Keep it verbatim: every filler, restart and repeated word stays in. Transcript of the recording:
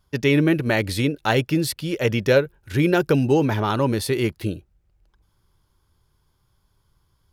Entertainment magazine icons کی editor Raina Kumbo مہمانوں میں سے ایک تھیں۔